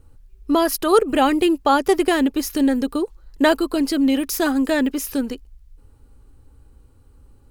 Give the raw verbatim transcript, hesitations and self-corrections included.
మా store branding పాతదిగా అనిపిస్తున్నందుకు నాకు కొంచెం నిరుత్సాహంగా అనిపిస్తుంది.